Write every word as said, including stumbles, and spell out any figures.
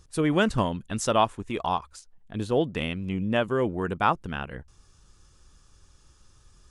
So he went home and set off with the ox, and his old dame knew never a word about the matter.